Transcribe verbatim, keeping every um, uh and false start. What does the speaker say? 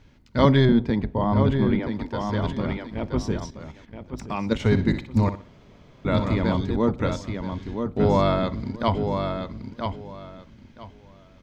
Ja, du tänker på Anders Norén punkt se. Ja, precis. Ja, precis. Anders har ju byggt några, några teman till WordPress. Och, ja, och, ja.